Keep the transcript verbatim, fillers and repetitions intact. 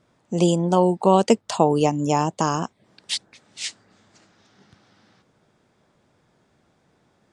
連路過的途人也打